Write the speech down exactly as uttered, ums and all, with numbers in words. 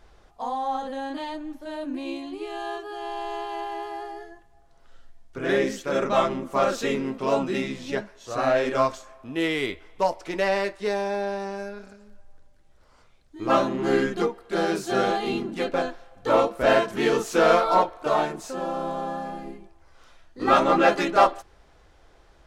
Orden en familie weer. Priester bang voor Sint-Claudiesje, zei dacht, nee, dat knet je. Lang u doekte ze in jeppe, doop vet wil ze op tuin zij. Lang om let u dat